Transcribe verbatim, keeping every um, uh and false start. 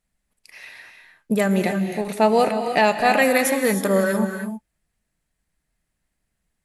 Ya, mira, por favor, acá regresas dentro de un